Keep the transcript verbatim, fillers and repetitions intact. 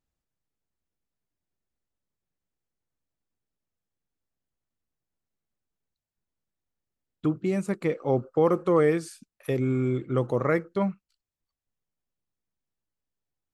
¿Tú piensas que Oporto es el, lo correcto?